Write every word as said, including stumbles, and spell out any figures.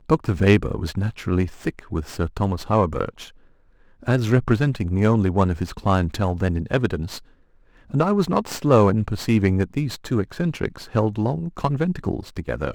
Doctor Weber was naturally thick with Sir Thomas Hawerburch, as representing the only one of his clientele then in evidence, and I was not slow in perceiving that these two eccentrics held long conventicles together.